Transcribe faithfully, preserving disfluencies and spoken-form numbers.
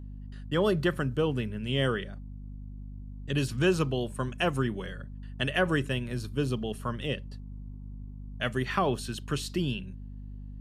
the only different building in the area. It is visible from everywhere, and everything is visible from it. Every house is pristine.